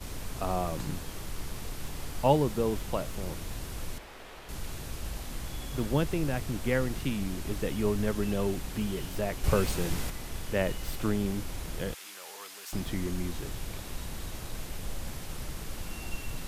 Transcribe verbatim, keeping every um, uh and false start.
Um, all of those platforms. The one thing that I can guarantee you is that you'll never know the exact person that stream, uh, you know, or listen to your music.